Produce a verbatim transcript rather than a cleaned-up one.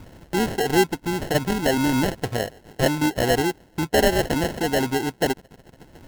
Is root ಕಿ ಸಭಿ ಲೈನೆ ನಷ್ಟ है. ಅಲ್ಲಿ ಅವರು ಇತರರ ಸಮಸ್ಯೆಗಳಿಗೆ ಉತ್ತರ